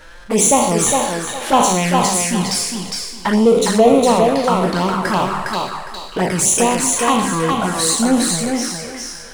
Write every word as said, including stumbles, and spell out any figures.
They settled, fluttering at his feet, and looked rolled out on the dark carpet, like a scarce handful of snowflakes.